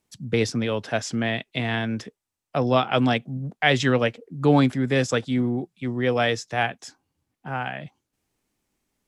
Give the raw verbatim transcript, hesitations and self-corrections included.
based on the Old Testament. And a lot, I'm like, as you're like going through this, like you, you realize that, uh,